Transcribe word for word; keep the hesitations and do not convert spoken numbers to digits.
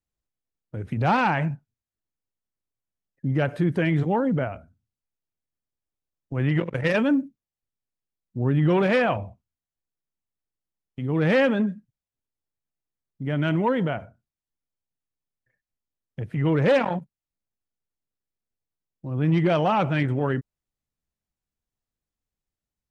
But if you die, you got two things to worry about. Whether you go to heaven, or whether you go to hell. You go to heaven, you got nothing to worry about. If you go to hell, well, then you got a lot of things to worry about.